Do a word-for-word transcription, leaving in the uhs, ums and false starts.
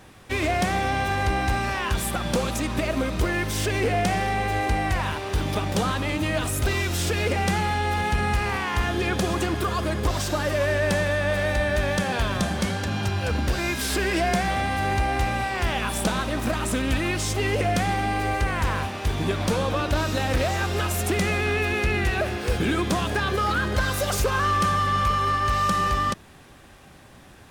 С тобой теперь мы бывшие, во пламени остывшие, не будем трогать прошлое. Бывшие, оставим фразы лишние, нет повода для ревности, любовь давно от нас ушла.